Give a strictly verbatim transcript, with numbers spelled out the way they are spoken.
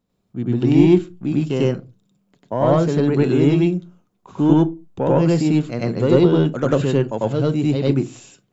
We believe we can all celebrate living through progressive and enjoyable adoption of healthy habits.